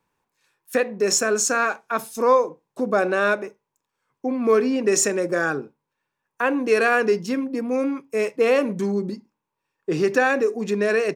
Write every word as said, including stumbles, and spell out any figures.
fedde salsa afro kubanaɓe ummorinde Senegal andirande jimɗi mum e ɗen duuɓi e hitande ujunere